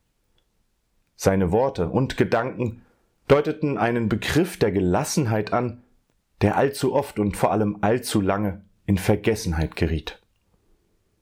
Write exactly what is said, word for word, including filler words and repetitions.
Seine Worte und Gedanken deuteten einen Begriff der Gelassenheit an, der allzu oft und vor allem allzu lange in Vergessenheit geriet.